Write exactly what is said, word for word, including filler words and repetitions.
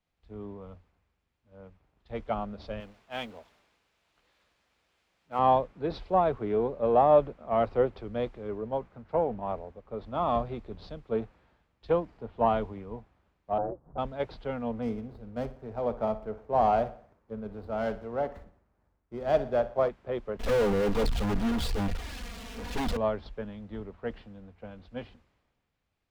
to uh, uh, take on the same angle. Now, this flywheel allowed Arthur to make a remote control model, because now he could simply tilt the flywheel by some external means and make the helicopter fly in the desired direction. He added that white paper tail there just to reduce the, the fuselage spinning due to friction in the transmission.